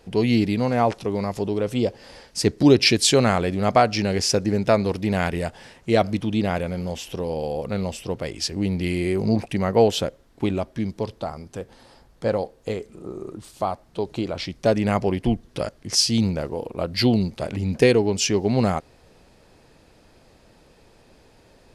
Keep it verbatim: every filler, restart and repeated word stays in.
Ieri non è altro che una fotografia, seppur eccezionale, di una pagina che sta diventando ordinaria e abitudinaria nel nostro, nel nostro paese. Quindi un'ultima cosa, quella più importante, però è il fatto che la città di Napoli tutta, il sindaco, la giunta, l'intero consiglio comunale